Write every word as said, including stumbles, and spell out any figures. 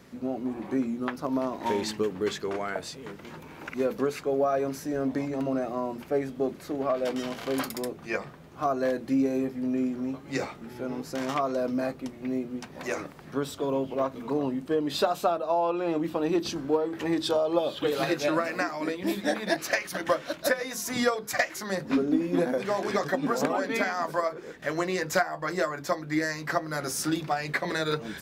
you want me to be. You know what I'm talking about? Um, Facebook, Briscoe Y M C M B. Yeah, Briscoe Y M C M B. I'm on that um, Facebook too. Holla at me on Facebook. Yeah. Holla at D A if you need me. Yeah. You feel what I'm saying? Holla at Mac if you need me. Yeah. Briscoe though, like a goon. You feel me? Shouts out to All In. We finna hit you, boy. We finna hit y'all up. We finna hit you right now, All In. You need, you need to text me, bro. Tell your C E O text me. Believe that. We gonna, we gonna come Briscoe in town, bro. And when he in town, bro, he already told me, D, I ain't coming out of sleep. I ain't coming out of